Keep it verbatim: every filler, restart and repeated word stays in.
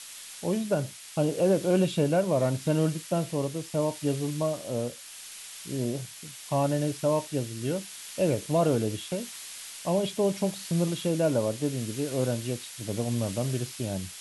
O yüzden hani evet öyle şeyler var. Hani sen öldükten sonra da sevap yazılma e, e, hanene sevap yazılıyor. Evet var öyle bir şey. Ama işte o çok sınırlı şeylerle var. Dediğim gibi öğrenci yetiştirmede onlardan birisi yani.